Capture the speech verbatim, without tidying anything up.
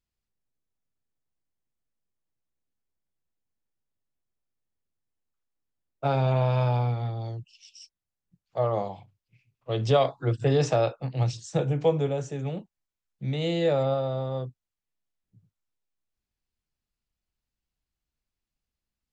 Euh, alors, on va dire, le Fayet, ça, ça dépend de la saison. Mais euh,